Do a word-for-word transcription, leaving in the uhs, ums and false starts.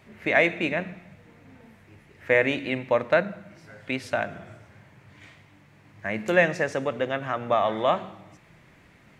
V I P kan? Very important pisan. Nah, itulah yang saya sebut dengan hamba Allah